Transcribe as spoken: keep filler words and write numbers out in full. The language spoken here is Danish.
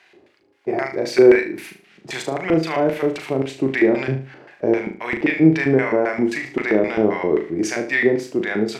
Ja, altså til at starte med, så var jeg først og fremmest studerende. Og igen det med at være musikstuderende og især dirigentstuderende, så